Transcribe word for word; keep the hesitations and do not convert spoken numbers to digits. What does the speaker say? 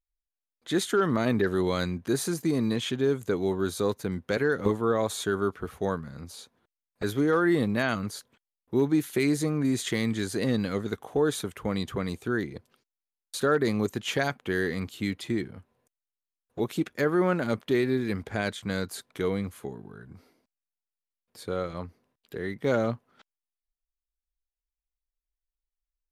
Just to remind everyone, this is the initiative that will result in better overall server performance. As we already announced, we'll be phasing these changes in over the course of twenty twenty-three, starting with the chapter in Q two. We'll keep everyone updated in patch notes going forward. So, there you go.